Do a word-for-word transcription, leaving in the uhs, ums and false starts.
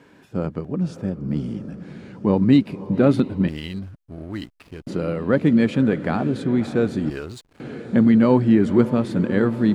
Uh, but what does that mean? Well, meek doesn't mean weak. It's a recognition that God is who he says he is, and we know he is with us in every